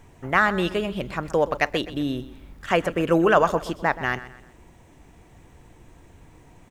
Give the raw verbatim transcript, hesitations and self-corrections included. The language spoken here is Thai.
หน้านี้ก็ยังเห็นทำตัวปกติดีใครจะไปรู้ล่ะว่าเขาคิดแบบนั้น